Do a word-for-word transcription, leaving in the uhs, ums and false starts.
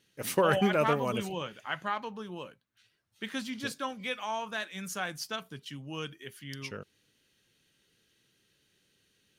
for oh, another one. I probably one. would. I probably would. Because you just don't get all of that inside stuff that you would if you... Sure.